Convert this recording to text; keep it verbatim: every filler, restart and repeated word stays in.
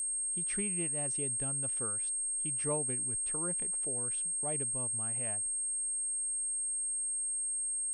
He treated it as he had done the first. He drove it with terrific force right above my head.